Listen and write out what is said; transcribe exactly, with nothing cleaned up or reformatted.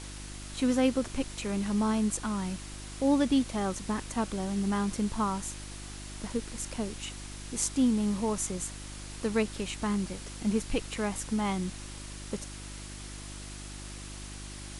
She was able to picture in her mind's eye all the details of that tableau in the mountain pass, the hopeless coach, the steaming horses, the rakish bandit and his picturesque men, but